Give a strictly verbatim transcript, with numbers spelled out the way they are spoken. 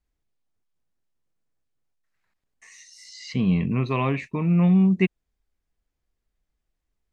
Sim, no zoológico não tem.